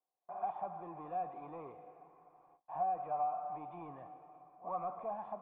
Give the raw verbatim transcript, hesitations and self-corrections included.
أحب البلاد إليه، هاجر بدينه، ومكة أحب